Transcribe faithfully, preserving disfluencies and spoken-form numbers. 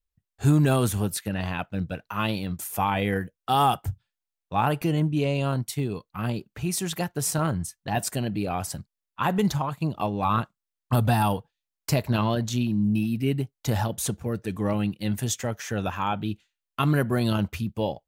who knows what's going to happen, but I am fired up. A lot of good N B A on too. I Pacers got the Suns. That's going to be awesome. I've been talking a lot about technology needed to help support the growing infrastructure of the hobby. I'm going to bring on people